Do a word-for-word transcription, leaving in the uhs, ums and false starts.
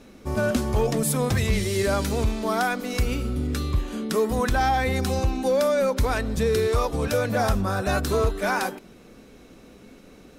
Okusubilira mu mwami nobulayi mu mwoyo kwanje okulonda malako kake